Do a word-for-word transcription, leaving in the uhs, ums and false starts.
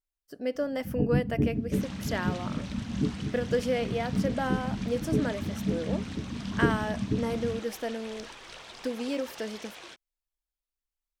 mi to nefunguje tak, jak bych si přála. Protože já třeba něco zmanifestuju a najednou dostanu tu víru v to, že to